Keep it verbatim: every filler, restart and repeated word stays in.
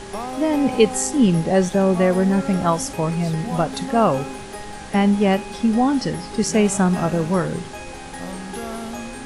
Then it seemed as though there were nothing else for him but to go, and yet he wanted to say some other word.